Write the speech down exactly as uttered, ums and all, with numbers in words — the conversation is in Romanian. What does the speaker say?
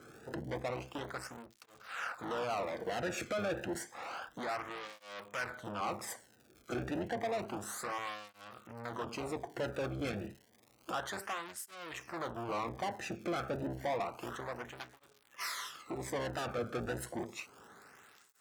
de care știe că sunt loiale. Are și pe Letus. Iar Pertinax îl trimite pe Letus să negocieze cu pretorienii. Acesta însă își pune gura în cap și pleacă din palat. E ceva de ce cu sănătate te descurci.